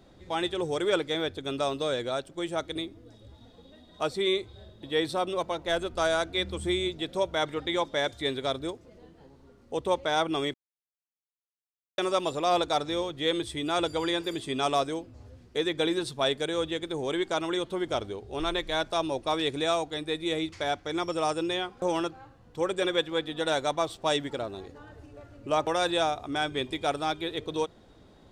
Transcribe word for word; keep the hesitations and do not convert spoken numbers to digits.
पानी चलो होर भी हल्के में गंदा आउंदा होएगा, कोई शक नहीं। असी जज साहब नूं आपां कह दिता है कि तुसीं जिथों पैप टुटी है पैप चेंज कर दिओ, उत्थों पैप नवीं इन्हां दा मसला हल कर दिओ। जे मशीनां लगण वालियां ते मशीनां ला दिओ, इहदी गली की सफाई करिओ, जे किते होर भी करन वाली उत्थों भी कर दिओ। उन्होंने कहता मौका वेख लिया, वो कहते जी असीं पैप पहलां बदला दिंदे आ, हुण थोड़े दिन विच विच जिहड़ा हैगा बस सफाई भी करा दांगे। ला थोड़ा जिहा मैं बेनती करदा कि एक दो